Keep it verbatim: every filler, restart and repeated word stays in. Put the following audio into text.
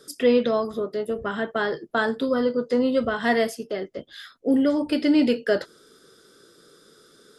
Stray dogs होते हैं जो बाहर पाल पालतू वाले कुत्ते नहीं, जो बाहर ऐसे ही टहलते हैं, उन लोगों को कितनी दिक्कत।